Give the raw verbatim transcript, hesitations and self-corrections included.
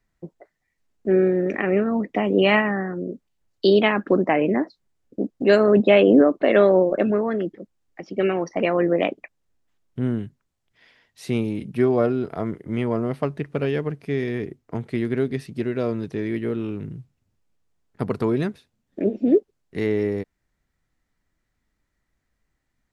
Mm, a mí me gustaría mm, ir a Punta Arenas. Yo ya he ido, pero es muy bonito, así que me gustaría volver a ir. Mm, sí, yo igual, a mí igual no me falta ir para allá porque, aunque yo creo que si quiero ir a donde te digo yo, el- a Puerto Williams, Ujú. eh,